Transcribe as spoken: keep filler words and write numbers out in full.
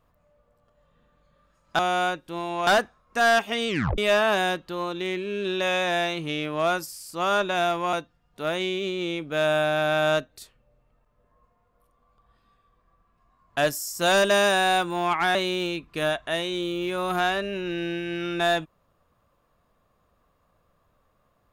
والتحيات لله والصلوات الطيبات السلام عليك أيها النبي